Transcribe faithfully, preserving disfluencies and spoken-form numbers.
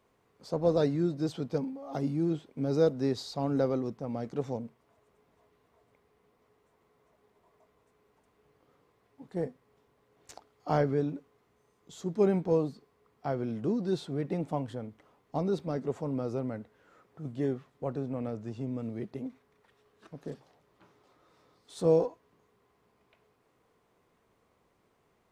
suppose I use this with a I use measure this sound level with a microphone. Okay. I will superimpose, I will do this weighting function on this microphone measurement to give what is known as the human weighting. Okay. So,